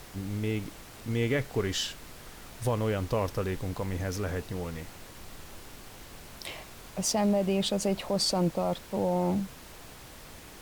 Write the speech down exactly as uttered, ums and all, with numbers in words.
még, még ekkor is van olyan tartalékunk, amihez lehet nyúlni. A szenvedés az egy hosszantartó